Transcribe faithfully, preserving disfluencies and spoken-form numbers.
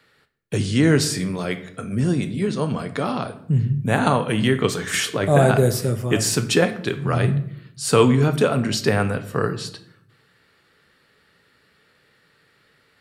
a year seemed like a million years. Oh my God. Mm-hmm. Now a year goes like, like oh, that. I guess so far. It's subjective, right? Mm-hmm. So you have to understand that first.